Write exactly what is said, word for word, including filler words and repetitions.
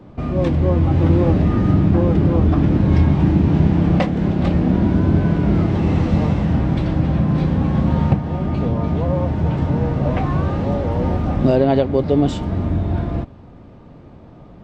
Go, go, matur nuwun. Go, go. Nggak ada ngajak foto, Mas.